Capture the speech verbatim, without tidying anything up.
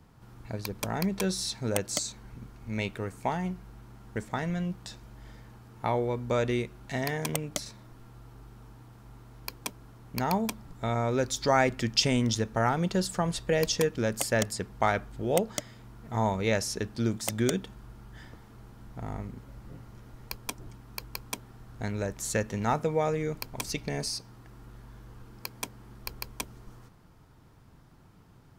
have the parameters. Let's make refine refinement our body, and now uh, let's try to change the parameters from spreadsheet. Let's set the pipe wall. Oh yes, it looks good. Um, and let's set another value of thickness.